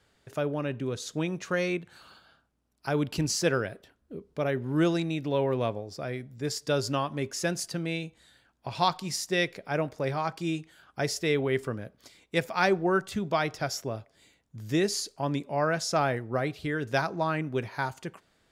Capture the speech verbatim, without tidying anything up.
If I want to do a swing trade, I would consider it, but I really need lower levels. I this does not make sense to me. A hockey stick, I don't play hockey. I stay away from it. If I were to buy Tesla, this on the R S I right here, that line would have to